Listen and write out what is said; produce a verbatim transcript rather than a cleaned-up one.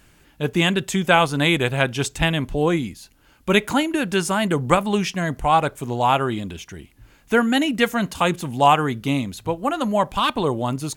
At the end of two thousand eight, it had just ten employees, but it claimed to have designed a revolutionary product for the lottery industry. There are many different types of lottery games, but one of the more popular ones is